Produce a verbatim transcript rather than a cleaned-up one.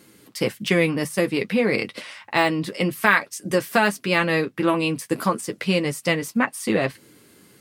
during the Soviet period. And in fact, the first piano belonging to the concert pianist Denis Matsuev